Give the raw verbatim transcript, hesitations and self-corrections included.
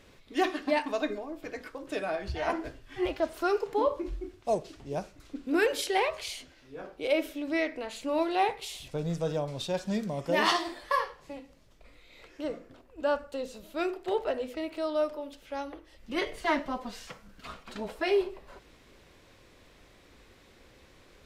Ja, ja, wat ik mooi vind, dat komt in huis, ja. En, en ik heb Funko Pop. Oh, ja. Munchlax. Ja. Die evolueert naar Snorlax. Ik weet niet wat je allemaal zegt nu, maar oké. Okay. Ja. Dat is een Funko Pop en die vind ik heel leuk om te verzamelen. Dit zijn papa's trofee